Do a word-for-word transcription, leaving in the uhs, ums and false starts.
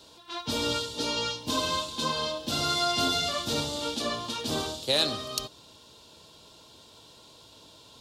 Ken.